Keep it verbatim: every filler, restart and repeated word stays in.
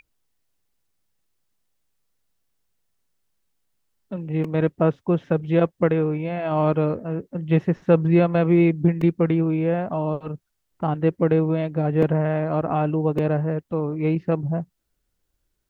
जी मेरे पास कुछ सब्जियां पड़ी हुई हैं, और अ, जैसे सब्जियां में भी भिंडी पड़ी हुई है, और कांदे पड़े हुए हैं, गाजर है और आलू वगैरह है, तो यही सब है।